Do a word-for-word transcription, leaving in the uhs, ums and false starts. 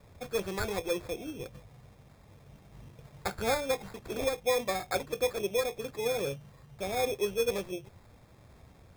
Kwa zamani hajaifanyia. Akaanza kufikiria kwamba alikotoka ni bora kuliko wewe. Tayari ulizoza mazingira.